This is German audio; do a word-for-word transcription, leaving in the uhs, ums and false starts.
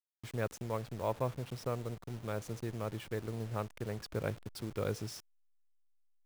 Schmerzen morgens beim Aufwachen schon sind, dann kommt meistens eben auch die Schwellung im Handgelenksbereich dazu. Da ist es